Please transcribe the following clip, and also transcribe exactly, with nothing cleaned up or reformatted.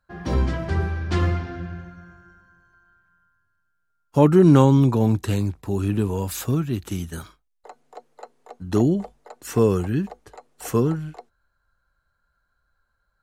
Har du någon gång tänkt på hur det var förr i tiden? Då, förut, förr.